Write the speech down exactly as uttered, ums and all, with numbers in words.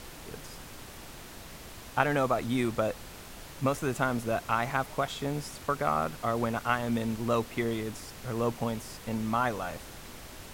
It's, I don't know about you, but most of the times that I have questions for God are when I am in low periods or low points in my life.